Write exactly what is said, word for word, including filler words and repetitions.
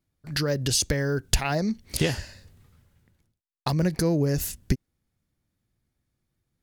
dread, despair time. Yeah. I'm going to go with